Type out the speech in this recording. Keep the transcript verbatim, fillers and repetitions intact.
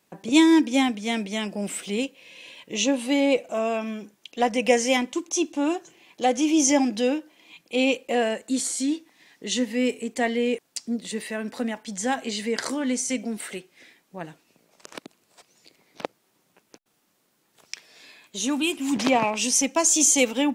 bien, bien, bien, bien gonflée. Je vais euh, la dégazer un tout petit peu, la diviser en deux. Et euh, ici, je vais étaler, je vais faire une première pizza et je vais relaisser gonfler. Voilà. J'ai oublié de vous dire, alors je ne sais pas si c'est vrai ou